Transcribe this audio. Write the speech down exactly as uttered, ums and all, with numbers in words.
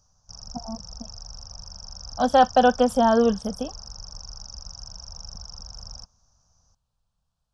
Ok. O sea, pero que sea dulce, ¿sí?